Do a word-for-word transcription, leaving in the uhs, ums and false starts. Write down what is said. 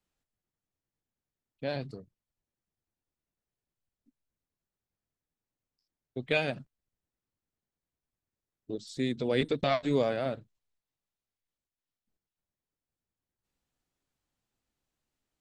क्या है तो? तो क्या है? कुर्सी तो वही तो ताज हुआ यार।